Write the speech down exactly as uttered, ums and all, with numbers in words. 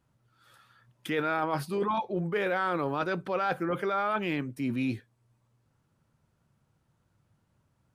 que nada más duró un verano, una temporada, creo que la daban en M T V.